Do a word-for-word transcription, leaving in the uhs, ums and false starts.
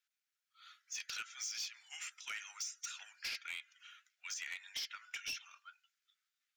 Sie treffen sich im Hofbräuhaus Traunstein, wo sie einen Stammtisch haben.